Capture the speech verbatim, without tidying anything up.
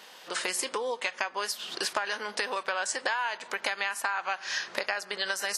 do Facebook, acabou espalhando um terror pela cidade, porque ameaçava pegar as meninas na